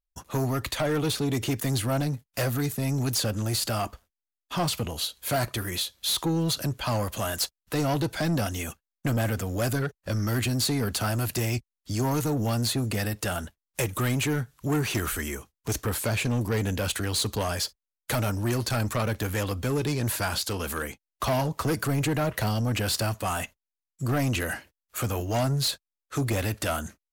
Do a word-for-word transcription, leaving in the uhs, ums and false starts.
who work tirelessly to keep things running, everything would suddenly stop. Hospitals, factories, schools, and power plants, they all depend on you. No matter the weather, emergency, or time of day, you're the ones who get it done. At Grainger, we're here for you with professional-grade industrial supplies. Count on real-time product availability and fast delivery. Call, click Grainger dot com, or just stop by. Grainger, for the ones who get it done.